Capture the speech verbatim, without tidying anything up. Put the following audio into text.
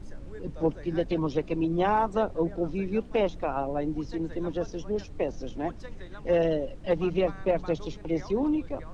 porque ainda temos a caminhada, o convívio de pesca, além disso ainda temos essas duas peças, não é? A viver de perto esta experiência única,